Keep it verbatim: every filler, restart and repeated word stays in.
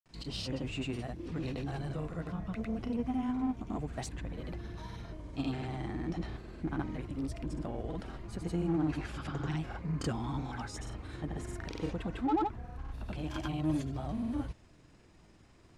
Oversaturated. And not everything's gold. So it's only five dollars. Which one? Okay, I am in love.